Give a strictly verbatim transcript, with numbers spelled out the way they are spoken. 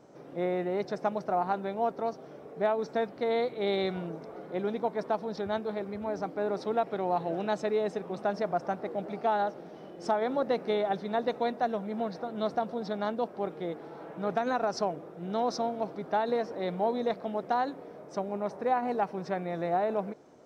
Eh, de hecho, estamos trabajando en otros. Vea usted que eh, el único que está funcionando es el mismo de San Pedro Sula, pero bajo una serie de circunstancias bastante complicadas. Sabemos de que al final de cuentas los mismos no están funcionando porque nos dan la razón. No son hospitales eh, móviles como tal, son unos triajes, la funcionalidad de los mismos